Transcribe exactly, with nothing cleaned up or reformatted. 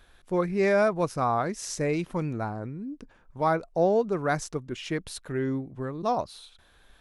For here was I, safe on land, while all the rest of the ship's crew were lost.